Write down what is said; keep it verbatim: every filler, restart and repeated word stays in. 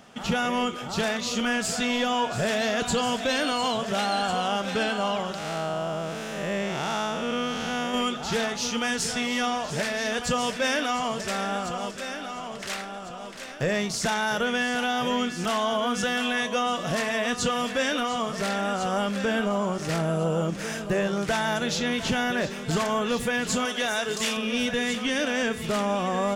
کمون چشم سیاه تو بنازم بنازم چشم سیاه تو بنازم ای سر برمون ناز نگاه تو بنازم بنازم دل در شکن زلف تو گردیده گرفتار